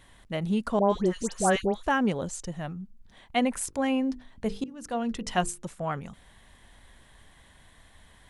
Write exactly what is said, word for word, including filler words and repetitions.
Then he called his disciple Famulus to him and explained that he was going to test the formula.